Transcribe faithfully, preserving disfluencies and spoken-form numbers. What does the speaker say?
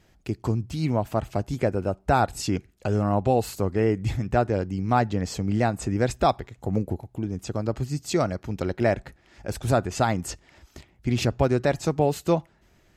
che continua a far fatica ad adattarsi ad un posto che è diventata di immagine e somiglianze di Verstappen, che comunque conclude in seconda posizione. Appunto Leclerc, eh, scusate, Sainz finisce a podio terzo posto.